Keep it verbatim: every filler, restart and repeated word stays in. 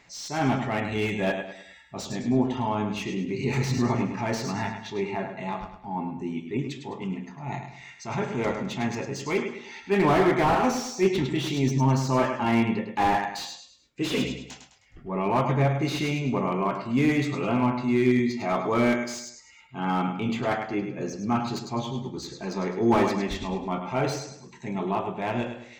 so much rain here that I spent more time shooting videos and writing posts than I actually have out on the beach or in the kayak. So hopefully I can change that this week. But anyway, regardless, Beach and Fishing is my site aimed at fishing. What I like about fishing, what I like to use, what I don't like to use, how it works, um, interactive as much as possible, because as I always mention in all of my posts, the thing I love about it